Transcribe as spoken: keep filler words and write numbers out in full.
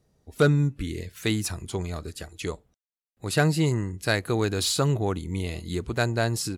分别非常重要的讲究。我相信在各位的生活里面，也不单单是